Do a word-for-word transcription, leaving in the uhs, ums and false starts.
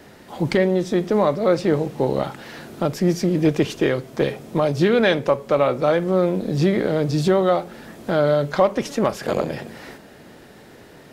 保険についても新しい方向が次々出てきてよって、まあ、じゅうねん経ったらだいぶ事情が変わってきてますからね。